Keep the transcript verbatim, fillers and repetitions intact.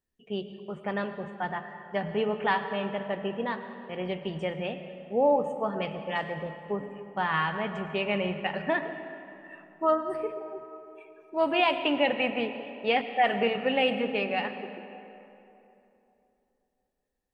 थी, उसका नाम पुष्पा था। जब भी वो क्लास में एंटर करती थी ना, मेरे जो टीचर थे वो उसको हमेशा चिढ़ाते थे, पुष्पा मैं झुकेगा नहीं साला। वो भी वो भी एक्टिंग करती थी, यस सर बिल्कुल नहीं झुकेगा।